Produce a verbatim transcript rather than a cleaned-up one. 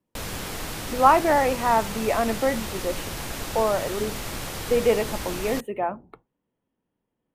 The library have the unabridged edition, or at least they did a couple years ago.